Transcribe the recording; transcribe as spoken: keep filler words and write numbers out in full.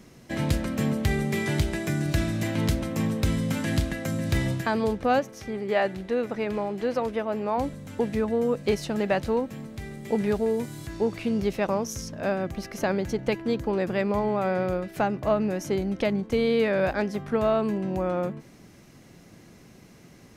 À mon poste, il y a deux, vraiment deux environnements, au bureau et sur les bateaux. Au bureau, aucune différence, euh, puisque c'est un métier technique, on est vraiment euh, femme-homme, c'est une qualité, euh, un diplôme ou... Euh